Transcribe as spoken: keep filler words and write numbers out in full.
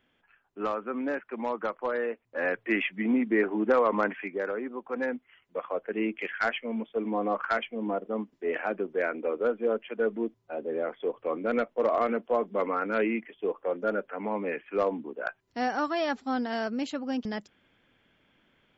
لازم نیست که ما گپای پیشبینی بیهوده و منفیگرایی بکنیم، به خاطر اینکه خشم مسلمانان، خشم مردم به حد و به اندازه زیاد شده بود. در سوختاندن قرآن پاک به معنای که سوختاندن تمام اسلام بوده. آقای افغان، میشه بگوین که